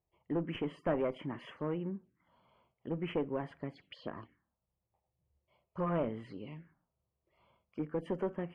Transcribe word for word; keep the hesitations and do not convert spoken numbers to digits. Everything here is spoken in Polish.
Lubi się stawiać na swoim, lubi się głaskać psa. Poezję. Tylko co to takiego?